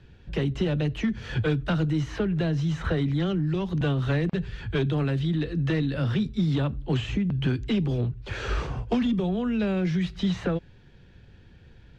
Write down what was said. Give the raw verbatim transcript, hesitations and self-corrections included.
qui a été abattu euh, par des soldats israéliens lors d'un raid euh, dans la ville d'El Ri'ia, au sud de Hébron. Au Liban, la justice a